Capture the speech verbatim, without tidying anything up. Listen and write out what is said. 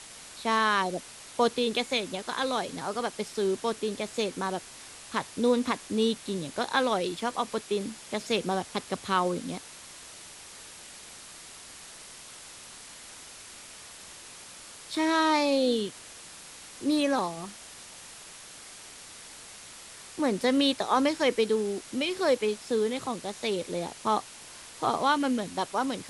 ใช่ แบบโปรตีนเกษตร เงี้ย ก็อร่อยนะ อ้อก็แบบไปซื้อโปรตีนเกษตรมาแบบผัดนู่นผัดนี่กิน เงี้ย ก็อร่อย ชอบเอาโปรตีนเกษตรมาแบบผัดกะเพรา อย่างเงี้ย ใช่ มีเหรอ? เหมือนจะมี แต่อ้อไม่เคยไปดู ไม่เคยไปซื้อในของเกษตรเลยอะ เพราะ เพราะว่ามันเหมือนแบบว่า เหมือน